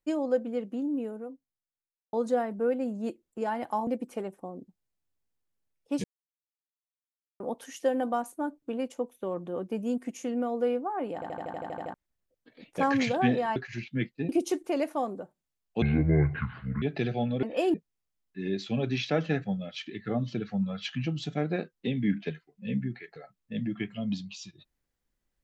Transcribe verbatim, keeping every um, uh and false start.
Ne olabilir bilmiyorum. Olcay böyle y- yani aldı bir telefon. Keşke o tuşlarına basmak bile çok zordu. O dediğin küçülme olayı var ya. Ya Tam da küçültme, yani küçültmekti. küçük telefondu. O zamanki furya telefonları Yani en e, sonra dijital telefonlar çıktı, ekranlı telefonlar çıkınca bu sefer de en büyük telefon, en büyük ekran, en büyük ekran bizimkisi.